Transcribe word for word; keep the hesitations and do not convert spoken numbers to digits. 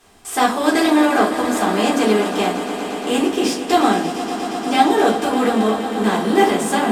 സഹോദരങ്ങളോടൊപ്പം സമയം ചെലവഴിക്കാൻ എനിക്കിഷ്ടമാണ്. ഞങ്ങൾ ഒത്തുകൂടുമ്പോൾ നല്ല രസമാണ്.